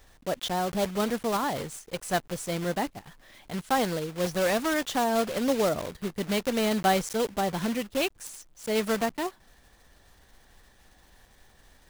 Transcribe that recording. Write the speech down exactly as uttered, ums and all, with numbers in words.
What child had wonderful eyes, except the same Rebecca? And finally, was there ever a child in the world who could make a man buy soap by the hundred cakes, save Rebecca?